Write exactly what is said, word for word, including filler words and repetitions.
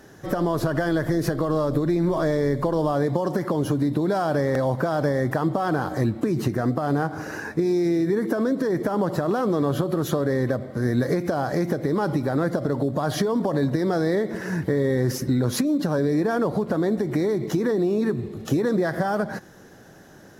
Estamos acá en la agencia Córdoba Turismo, eh, Córdoba Deportes con su titular, eh, Oscar eh, Campana, el Pichi Campana, y directamente estábamos charlando nosotros sobre la, esta, esta temática, ¿no? Esta preocupación por el tema de eh, los hinchas de Belgrano justamente que quieren ir, quieren viajar.